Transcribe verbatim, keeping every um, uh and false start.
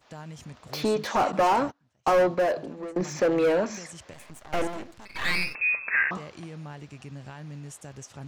He taught bar, Albert Winsemius, and